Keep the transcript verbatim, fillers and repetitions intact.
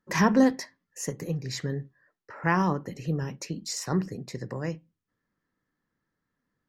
tablet, said the Englishman, proud that he might teach something to the boy.